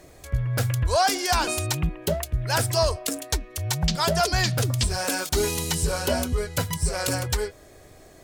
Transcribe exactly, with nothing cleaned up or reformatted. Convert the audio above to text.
Oh yes, let's go. Come to me. Celebrate, celebrate, celebrate.